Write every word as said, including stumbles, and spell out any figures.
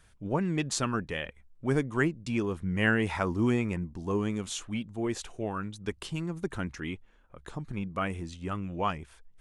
One midsummer day, with a great deal of merry hallooing and blowing of sweet-voiced horns, the king of the country, accompanied by his young wife,